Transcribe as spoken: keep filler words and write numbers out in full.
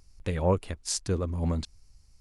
They all kept still a moment.